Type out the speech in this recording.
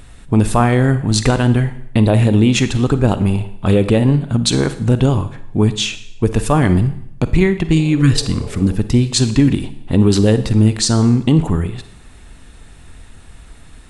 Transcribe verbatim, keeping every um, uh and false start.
When the fire was got under, and I had leisure to look about me, I again observed the dog, which, with the fireman, appeared to be resting from the fatigues of duty, and was led to make some inquiries.